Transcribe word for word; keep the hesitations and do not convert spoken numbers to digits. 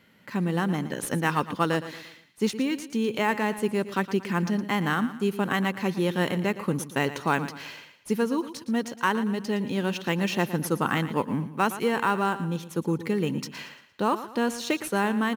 Camila Mendes in der Hauptrolle. Sie spielt die ehrgeizige Praktikantin Anna, die von einer Karriere in der Kunstwelt träumt. Sie versucht mit allen Mitteln, ihre strenge Chefin zu beeindrucken, was ihr aber nicht so gut gelingt. Doch das Schicksal meint